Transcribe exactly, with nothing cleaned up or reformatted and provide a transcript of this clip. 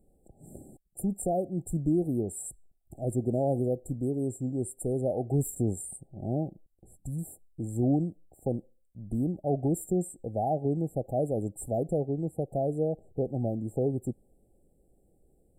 Zu Zeiten Tiberius, also genauer gesagt Tiberius Julius Caesar Augustus, ja, Stiefsohn von dem Augustus, war römischer Kaiser, also zweiter römischer Kaiser, hört nochmal in die Folge zu.